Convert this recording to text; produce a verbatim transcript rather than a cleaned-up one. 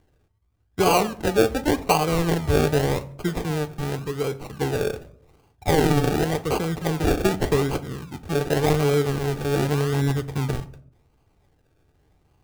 Ja, det är inte fortfarande både kulturfrågor och vegetable. Och jag har precis en del utföljning. Det är bara en ögon och ögon och ögon och ögon.